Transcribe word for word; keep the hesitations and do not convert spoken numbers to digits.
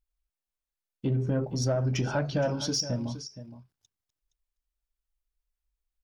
Ele foi acusado de hackear um sistema.